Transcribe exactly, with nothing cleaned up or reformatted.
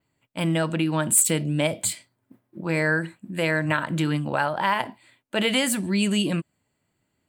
and nobody wants to admit where they're not doing well at. But it is really important